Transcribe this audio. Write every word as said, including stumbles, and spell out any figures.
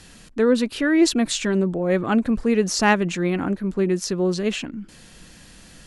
There was a curious mixture in the boy of uncompleted savagery and uncompleted civilization.